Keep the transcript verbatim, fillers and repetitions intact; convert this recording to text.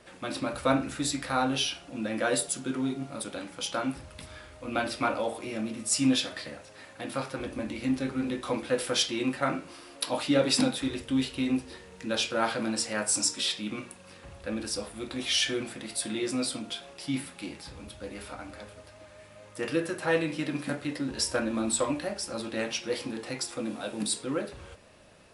Manchmal quantenphysikalisch, um deinen Geist zu beruhigen, also deinen Verstand. Und manchmal auch eher medizinisch erklärt. Einfach damit man die Hintergründe komplett verstehen kann. Auch hier habe ich es natürlich durchgehend in der Sprache meines Herzens geschrieben, damit es auch wirklich schön für dich zu lesen ist und tief geht und bei dir verankert wird. Der dritte Teil in jedem Kapitel ist dann immer ein Songtext, also der entsprechende Text von dem Album Spirit.